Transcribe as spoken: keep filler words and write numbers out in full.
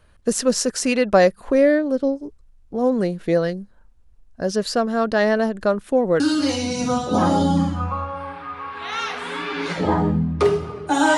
This was succeeded by a queer little lonely feeling, as if somehow Diana had gone forward.